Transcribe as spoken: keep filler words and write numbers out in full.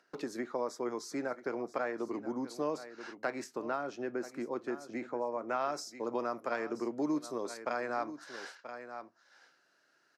Otec vychová svojho syna, ktorému praje dobrú budúcnosť, takisto náš nebeský Otec vychováva nás, lebo nám praje dobrú budúcnosť, praje nám